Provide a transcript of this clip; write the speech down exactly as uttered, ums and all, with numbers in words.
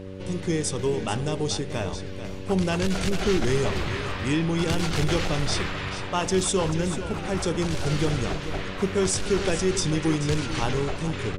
탱크에서도 만나보실까요? 폼나는 탱크 외형, 유일무이한 공격 방식, 빠질 수 없는 폭발적인 공격력, 흡혈 스킬까지 지니고 있는 관우 탱크.